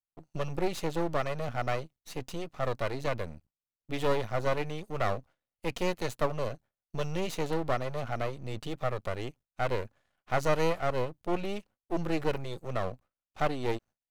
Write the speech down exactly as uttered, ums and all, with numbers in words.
मोनब्रै सेजौ बानायनो हानाय सेथि भारतारि जादों। विजय हाजारेनि उनाव एखे टेस्टआवनो मोननै सेजौ बानायनो हानाय नैथि भारतारि आरो हाजारे आरो पली उमरिगरनि उनाव फारियै